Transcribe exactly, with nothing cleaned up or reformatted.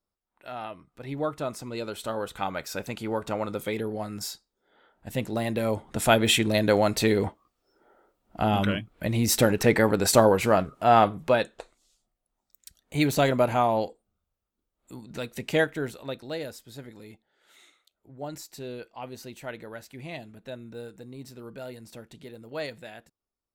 Um, but he worked on some of the other Star Wars comics. I think he worked on one of the Vader ones. I think Lando, the five-issue Lando one, too. Um, okay. And he's starting to take over the Star Wars run. Um, but he was talking about how, like, the characters, like Leia specifically, wants to obviously try to go rescue Han, but then the, the needs of the rebellion start to get in the way of that.